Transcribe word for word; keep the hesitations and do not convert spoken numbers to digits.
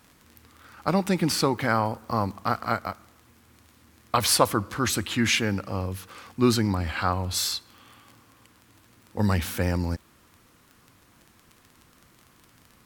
I don't think in SoCal, um, I, I, I've suffered persecution of losing my house or my family.